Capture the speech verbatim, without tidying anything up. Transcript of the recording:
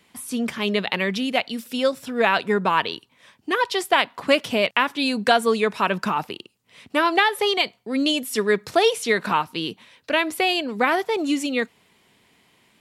kind of energy that you feel throughout your body, not just that quick hit after you guzzle your pot of coffee. Now, I'm not saying it needs to replace your coffee, but I'm saying rather than using your